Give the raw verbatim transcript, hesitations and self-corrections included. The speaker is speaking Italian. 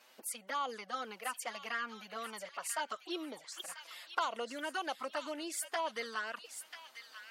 Si dà alle donne grazie alle grandi donne del passato in mostra. Parlo di una donna protagonista dell'arte